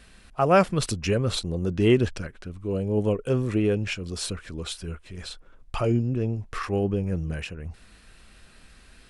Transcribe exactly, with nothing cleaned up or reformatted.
I left Mister Jemison and the day detective going over every inch of the circular staircase, pounding, probing and measuring.